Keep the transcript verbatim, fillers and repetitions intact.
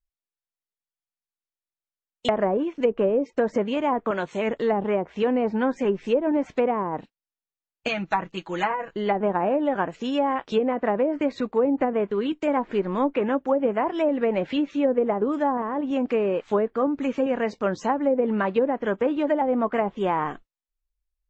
Y a raíz de que esto se diera a conocer, las reacciones no se hicieron esperar. En particular, la de Gael García, quien a través de su cuenta de Twitter afirmó que no puede darle el beneficio de la duda a alguien que fue cómplice y responsable del mayor atropello de la democracia.